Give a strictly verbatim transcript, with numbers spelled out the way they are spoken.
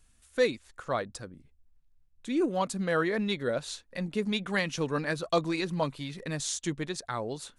"Faith," cried Tubby, "do you want to marry a negress, and give me grandchildren as ugly as monkeys and as stupid as owls?"